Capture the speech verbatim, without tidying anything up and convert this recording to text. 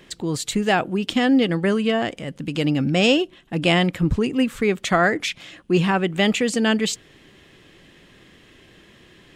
Schools to that weekend in Orillia at the beginning of May. Again, completely free of charge. We have Adventures in Understanding.